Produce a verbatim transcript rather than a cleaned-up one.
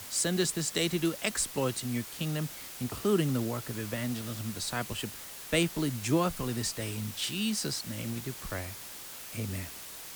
Send us this day to do exploits in your kingdom, including the work of evangelism, discipleship, faithfully, joyfully this day. In Jesus' name we do pray. Amen.